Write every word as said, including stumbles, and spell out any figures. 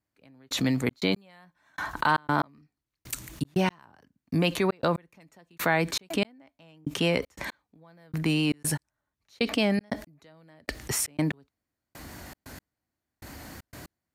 in Richmond, Virginia. Um, yeah, make your way over to Kentucky Fried Chicken and get one of these chicken donut sandwiches.